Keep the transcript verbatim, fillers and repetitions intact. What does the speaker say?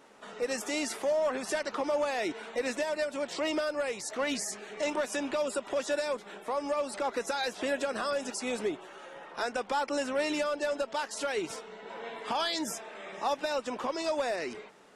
It is these four who start to come away. It is now down to a three-man race. Grease Ingerson goes to push it out from Rosecock. It's that is Peter John Hines, excuse me. And the battle is really on down the back straight. Hines of Belgium coming away.